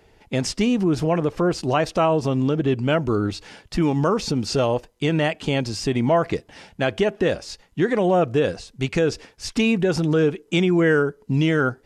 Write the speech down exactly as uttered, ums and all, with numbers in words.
And Steve was one of the first Lifestyles Unlimited members to immerse himself in that Kansas City market. Now, get this. You're going to love this because Steve doesn't live anywhere near